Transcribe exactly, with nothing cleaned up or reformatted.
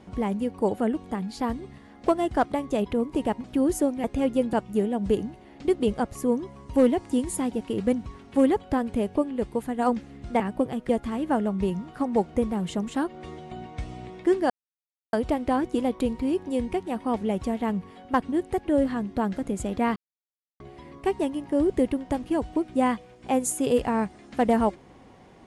lại như cũ vào lúc tảng sáng. Quân Ai Cập đang chạy trốn thì gặp chúa Sônga theo dân vập giữa lòng biển. Nước biển ập xuống, vùi lấp chiến xa và kỵ binh, vùi lấp toàn thể quân lực của Pharaoh, đã quân Ai Do Thái vào lòng biển, không một tên nào sống sót. Cứ ngỡ ở rằng đó chỉ là truyền thuyết, nhưng các nhà khoa học lại cho rằng mặt nước tách đôi hoàn toàn có thể xảy ra. Các nhà nghiên cứu từ Trung tâm Khí học Quốc gia N C A R và Đại học